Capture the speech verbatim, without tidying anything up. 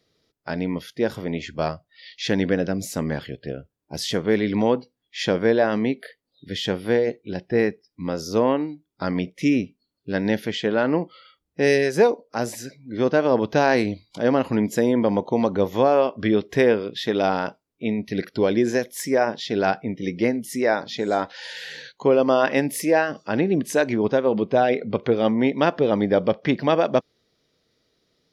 אני מבטיח ונשבע שאני בן אדם שמח יותר. אז שווה ללמוד, שווה להעמיק, ושווה לתת מזון אמיתי לנפש שלנו. זהו, אז גבירותיי ורבותיי, היום אנחנו נמצאים במקום הגבוה ביותר של האינטלקטואליזציה, של האינטליגנציה, של כל המאנציה. אני נמצא, גבירותיי ורבותיי, בפירמידה, מה הפירמידה? בפיק, מה ב...